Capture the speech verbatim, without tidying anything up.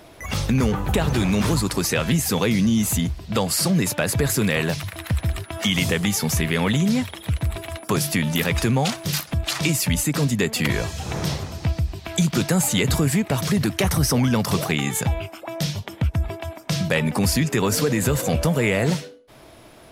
Non, car de nombreux autres services sont réunis ici, dans son espace personnel. Il établit son C V en ligne, postule directement et suit ses candidatures. Il peut ainsi être vu par plus de quatre cent mille entreprises. Ben consulte et reçoit des offres en temps réel